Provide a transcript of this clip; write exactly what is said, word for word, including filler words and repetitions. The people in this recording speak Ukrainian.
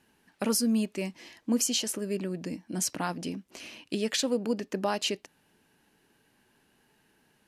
розуміти, ми всі щасливі люди, насправді. І якщо ви будете бачити